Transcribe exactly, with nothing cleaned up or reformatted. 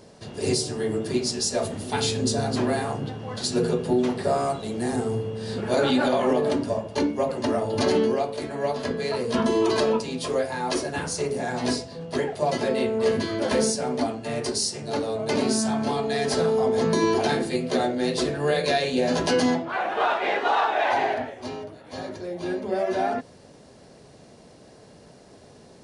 But history repeats itself and fashion turns around. Just look at Paul McCartney now. Well, you got rock and pop, rock and roll, rockin' and rockabilly. You got Detroit house and acid house, Britpop and indie. But there's someone there to sing along, and there's someone there to hum it. I don't think I mentioned reggae yet. I fucking love it! Yeah, Cleveland, well done.